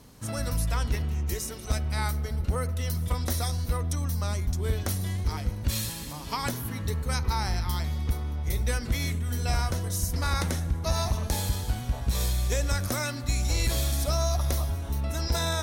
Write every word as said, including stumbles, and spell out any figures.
When I'm standing, it seems like I've been working from Sangro to my twelve. I, my heart free to cry, I, I, in the middle of a smile. Oh, then I climb the hill, so the man.